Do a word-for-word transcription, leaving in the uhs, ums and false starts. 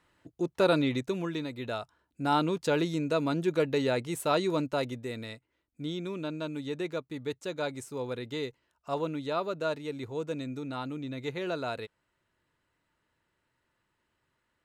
ಉತ್ತರ ನೀಡಿತು ಮುಳ್ಳಿನ ಗಿಡ ನಾನು ಚಳಿಯಿಂದ ಮಂಜುಗಡ್ಡೆಯಾಗಿ ಸಾಯುವಂತಾಗಿದ್ದೇನೆ ನೀನು ನನ್ನನ್ನು ಎದೆಗಪ್ಪಿ ಬೆಚ್ಚಗಾಗಿಸುವವರೆಗೆ ಅವನು ಯಾವ ದಾರಿಯಲ್ಲಿ ಹೋದನೆಂದು ನಾನು ನಿನಗೆ ಹೇಳಲಾರೆ